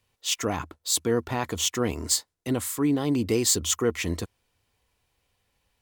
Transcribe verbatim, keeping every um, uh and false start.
strap, spare pack of strings, and a free ninety day subscription to